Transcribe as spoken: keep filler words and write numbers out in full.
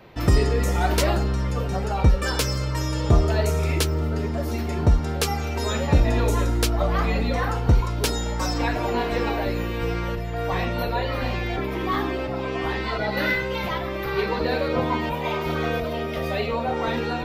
सही होगा पॉइंट